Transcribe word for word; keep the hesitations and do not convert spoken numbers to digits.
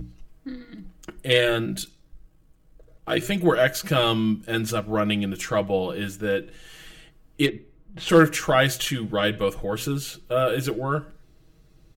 Mm. And I think where X COM ends up running into trouble is that it sort of tries to ride both horses, uh, as it were.